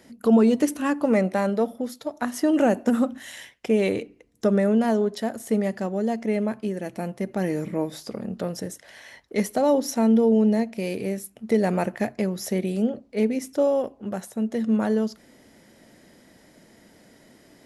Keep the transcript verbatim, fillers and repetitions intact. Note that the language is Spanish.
Como yo te estaba comentando justo hace un rato que tomé una ducha, se me acabó la crema hidratante para el rostro. Entonces, estaba usando una que es de la marca Eucerin. He visto bastantes malos